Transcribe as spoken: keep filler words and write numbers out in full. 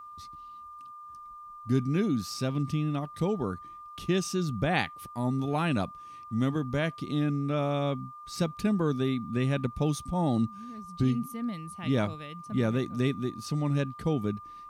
Good news, seventeenth in October, Kiss is back on the lineup. Remember back in uh, September, they, they had to postpone. Gene Simmons had yeah, COVID. Someone yeah, they, had COVID. They, they someone had COVID,